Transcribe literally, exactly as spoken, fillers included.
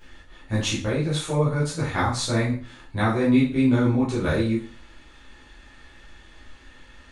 And she bade us follow her to the house, saying, Now there need be no more delay. You